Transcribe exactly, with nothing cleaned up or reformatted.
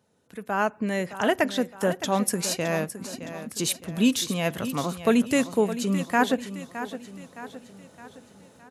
prywatnych, ale także toczących się gdzieś publicznie, w rozmowach polityków, dziennikarzy.